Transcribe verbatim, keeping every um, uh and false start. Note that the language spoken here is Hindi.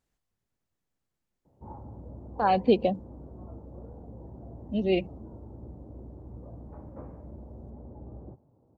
हाँ ठीक है। जी।